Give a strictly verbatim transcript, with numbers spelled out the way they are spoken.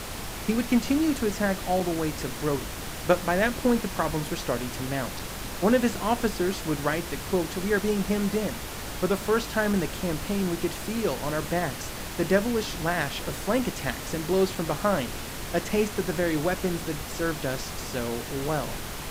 He would continue to attack all the way to Brody, but by that point the problems were starting to mount. One of his officers would write that, quote, "We are being hemmed in. For the first time in the campaign we could feel on our backs the devilish lash of flank attacks and blows from behind, a taste of the very weapons that served us so well."